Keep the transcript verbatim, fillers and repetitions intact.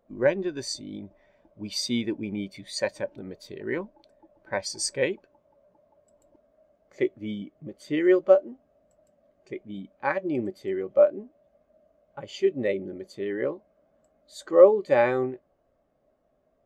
render the scene, we see that we need to set up the material, press escape, click the material button, click the add new material button. I should name the material, scroll down